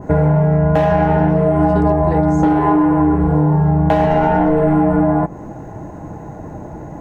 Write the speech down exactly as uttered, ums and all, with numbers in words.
Philiplex.